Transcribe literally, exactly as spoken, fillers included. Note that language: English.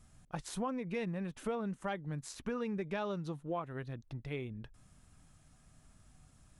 I swung again, and it fell in fragments, spilling the gallons of water it had contained.